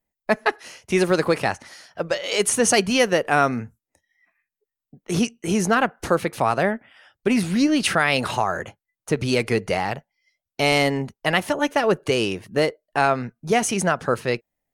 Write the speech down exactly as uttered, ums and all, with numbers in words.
Teaser for the quick cast. Uh, but it's this idea that um, he he's not a perfect father, but he's really trying hard to be a good dad. And and I felt like that with Dave, that um, yes, he's not perfect.